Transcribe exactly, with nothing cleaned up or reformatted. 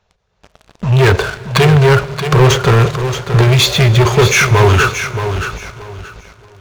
Нет, ты мне просто довести где хочешь, малыш.